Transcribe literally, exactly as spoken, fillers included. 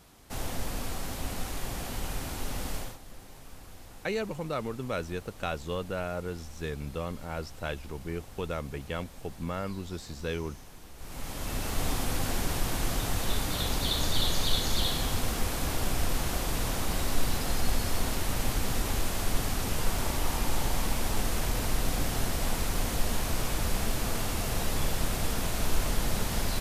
اگر بخوام در مورد وضعیت قضا در زندان از تجربه خودم بگم، خب من روز سیزده